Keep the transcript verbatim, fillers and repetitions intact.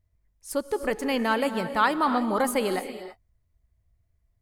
சொத்து பிரச்சனைனால என் தாய் மாமன் முறை செய்யல.